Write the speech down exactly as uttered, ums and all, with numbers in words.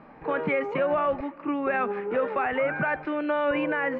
Aconteceu algo cruel, eu falei pra tu não ir nas